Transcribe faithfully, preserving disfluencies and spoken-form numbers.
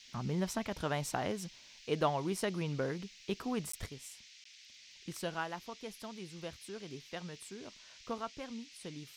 en mille neuf cent quatre-vingt-seize et dont Risa Greenberg est co-éditrice. Il sera à la fois question des ouvertures et des fermetures qu'aura permis ce livre